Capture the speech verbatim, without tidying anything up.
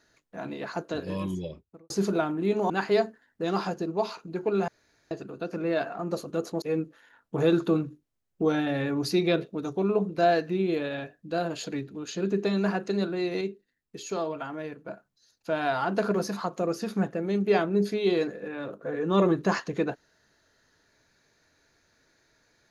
يعني حتى الرص والله الرصيف اللي عاملينه ناحية اللي هي ناحية البحر دي كلها الأوتيلات اللي هي أنضف أوتيلات في مصر، وهيلتون و- وسيجل وده كله، ده دي ده شريط، والشريط التاني الناحية التانية اللي هي إيه الشقق والعماير بقى. فعندك الرصيف، حتى الرصيف مهتمين بيه، عاملين فيه آه، آه، إنارة من تحت كده.